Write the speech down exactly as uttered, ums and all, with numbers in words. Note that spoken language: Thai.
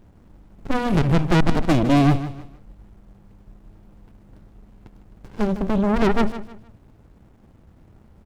พ่อเห็นทำตัวปกติดีใครจะไปรู้เลยว่า